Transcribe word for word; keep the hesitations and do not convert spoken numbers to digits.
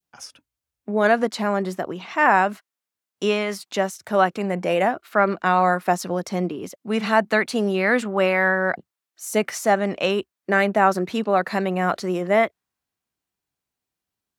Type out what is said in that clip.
One of the challenges that we have is just collecting the data from our festival attendees. We've had thirteen years where six, seven, eight, nine thousand people are coming out to the event.